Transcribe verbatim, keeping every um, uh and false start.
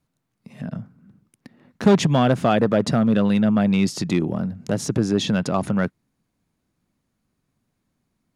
Yeah. Coach modified it by telling me to lean on my knees to do one. That's the position that's often recommended.